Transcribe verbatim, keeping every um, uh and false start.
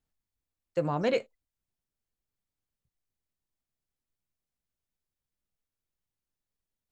でもアメリ